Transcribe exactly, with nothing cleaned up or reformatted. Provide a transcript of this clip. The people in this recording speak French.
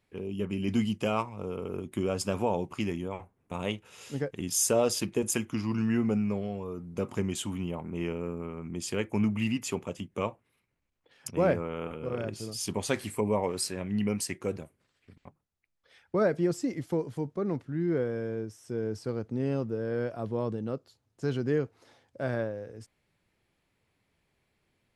Euh, Il y avait les deux guitares euh, que Aznavour a repris d'ailleurs, pareil. Ok. Et ça, c'est peut-être celle que je joue le mieux maintenant, euh, d'après mes souvenirs. Mais euh, mais c'est vrai qu'on oublie vite si on pratique pas. Et Ouais, ouais, ouais, euh, absolument. c'est pour ça qu'il faut avoir, euh, c'est un minimum ces codes. Ouais, puis aussi, il faut, faut pas non plus euh, se, se retenir d'avoir des notes. Tu sais, je veux dire, euh,